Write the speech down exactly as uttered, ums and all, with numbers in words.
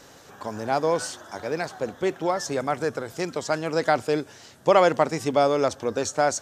condenados a cadenas perpetuas y a más de trescientos años de cárcel por haber participado en las protestas